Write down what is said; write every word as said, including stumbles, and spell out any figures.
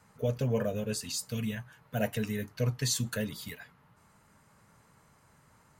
cuatro borradores de historia para que el director Tezuka eligiera.